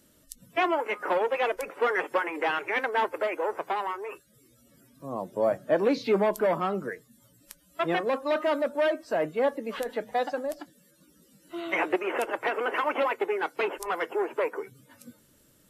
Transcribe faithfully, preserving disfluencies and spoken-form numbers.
It won't get cold. They got a big furnace burning down here, and to melt the bagels to fall on me. Oh, boy. At least you won't go hungry. You know, look, look on the bright side. Do you have to be such a pessimist? You have to be such a pessimist? How would you like to be in the basement of a Jewish bakery?